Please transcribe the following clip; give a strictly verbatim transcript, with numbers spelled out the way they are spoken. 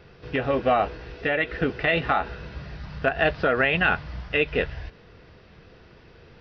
Yehovah Derek Hukeha, the Etzarena, Akif.